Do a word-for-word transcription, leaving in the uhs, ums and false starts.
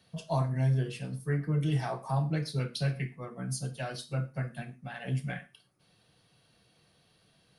organizations frequently have complex website requirements such as web content management.